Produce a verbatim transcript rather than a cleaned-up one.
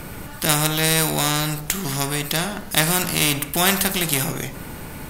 তাহলে one two হবে এটা। এখন এই পয়েন্ট থাকলে কি হবে,